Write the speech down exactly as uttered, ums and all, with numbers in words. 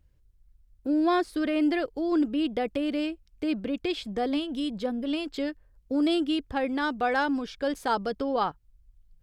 उ'आं, सुरेंद्र हून बी डटे रेह् ते ब्रिटिश दलें गी जंगलें च उ'नें गी फड़ना बड़ा मुश्कल साबत होआ।